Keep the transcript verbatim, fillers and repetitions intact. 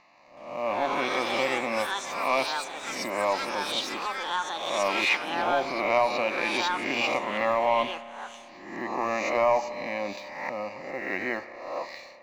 Maryland, and uh, here.